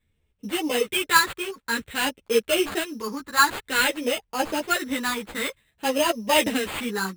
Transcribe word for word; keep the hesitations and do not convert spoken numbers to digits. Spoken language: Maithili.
जे मल्टीटास्किंग अर्थात एकहि संग बहुत रास काज में असफल भेनाइ छै, हमरा बड़ हंसी लागल।